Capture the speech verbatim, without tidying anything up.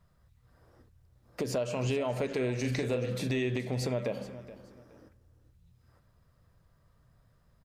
Que ça a changé en fait euh, juste les habitudes des, des consommateurs.